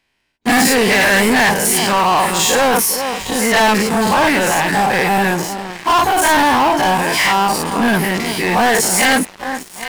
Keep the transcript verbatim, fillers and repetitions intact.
Natürlich erinnert sich noch auf Schutz, dass sie damit verfolgt sein können. Auch von seiner Haut habe ich habe, und ich weiß,